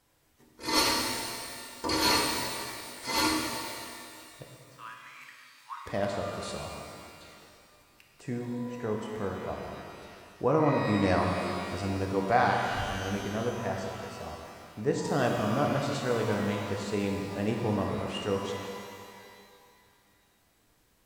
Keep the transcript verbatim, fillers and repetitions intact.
Pass up the saw. Two strokes per color. What I want to do now is I'm going to go back and I'm going to make another pass up the saw. This time I'm not necessarily going to make the same, an equal number of strokes